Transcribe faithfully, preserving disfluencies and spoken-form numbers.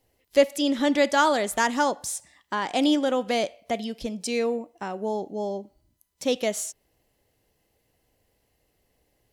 fifteen hundred dollars, that helps. Uh, any little bit that you can do uh, will will take us